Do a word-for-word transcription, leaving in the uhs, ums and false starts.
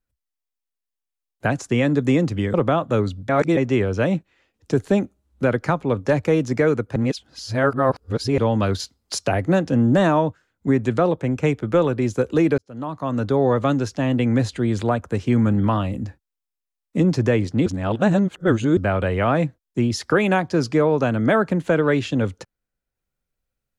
That's the end of the interview. What about those big ideas, eh? To think that a couple of decades ago the pennies was almost stagnant, and now we're developing capabilities that lead us to knock on the door of understanding mysteries like the human mind. In today's news now, about A I, the Screen Actors Guild and American Federation of